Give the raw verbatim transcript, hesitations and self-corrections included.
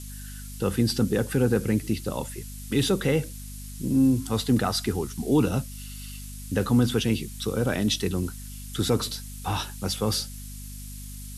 Da findest du einen Bergführer, der bringt dich da auf. Ist okay, hast dem Gast geholfen. Oder, da kommen wir jetzt wahrscheinlich zu eurer Einstellung, du sagst, ah, was, was,